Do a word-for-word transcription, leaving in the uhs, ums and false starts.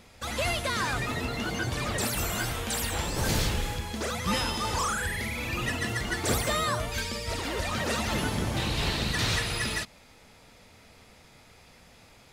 Here we go! Now! Go!